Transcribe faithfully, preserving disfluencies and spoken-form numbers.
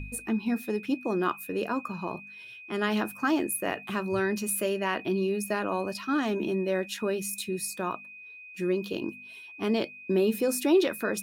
I'm here for the people, not for the alcohol. And I have clients that have learned to say that and use that all the time in their choice to stop drinking. And it may feel strange at first.